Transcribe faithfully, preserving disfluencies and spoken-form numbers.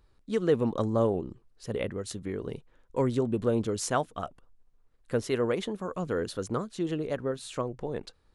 "You leave him alone," said Edward severely, "or you'll be blowing yourself up." Consideration for others was not usually Edward's strong point.